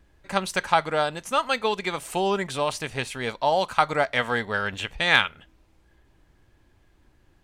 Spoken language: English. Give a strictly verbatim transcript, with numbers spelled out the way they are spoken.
When it comes to Kagura, and it's not my goal to give a full and exhaustive history of all Kagura everywhere in Japan.